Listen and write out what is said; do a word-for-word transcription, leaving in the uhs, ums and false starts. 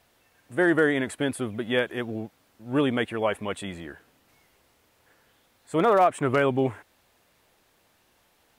very, very inexpensive, but yet it will really make your life much easier. So another option available